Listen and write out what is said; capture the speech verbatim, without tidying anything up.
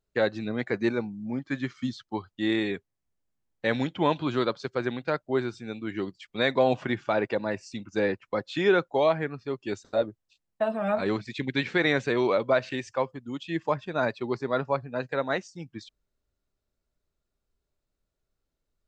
que a dinâmica dele é muito difícil, porque é muito amplo o jogo, dá pra você fazer muita coisa assim dentro do jogo. Tipo, não é igual um Free Fire que é mais simples, é tipo, atira, corre, não sei o que, sabe? Aham. Aí eu senti muita diferença. Aí eu eu baixei esse Call of Duty e Fortnite. Eu gostei mais do Fortnite, que era mais simples.